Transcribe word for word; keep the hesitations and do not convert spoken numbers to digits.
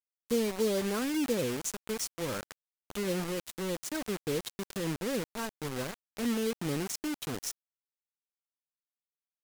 There were nine days of this work, during which Lord Silverbridge became very popular and made many speeches.